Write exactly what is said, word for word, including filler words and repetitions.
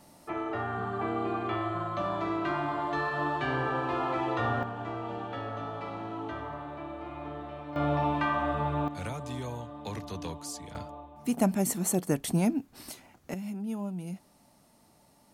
Radio Ortodoksja. Witam Państwa serdecznie. Miło mi